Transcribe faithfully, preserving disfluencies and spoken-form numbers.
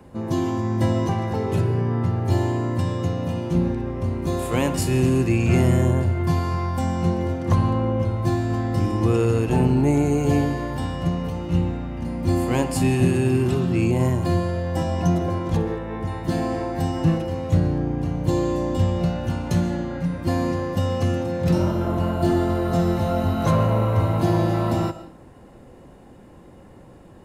Friend to the end, you were to me. Friend to the end.